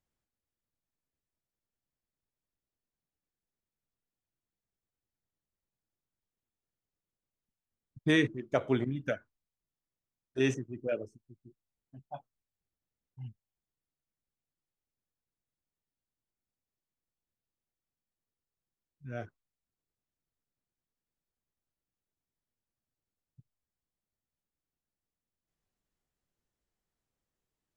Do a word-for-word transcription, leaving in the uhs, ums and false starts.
Sí, sí, Capulinita. Sí, sí, sí, claro. Sí, sí, sí. Ya.